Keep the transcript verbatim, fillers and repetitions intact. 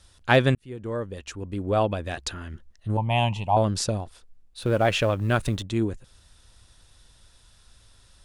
Ivan Fyodorovitch will be well by that time, and will manage it all himself, so that I shall have nothing to do with it.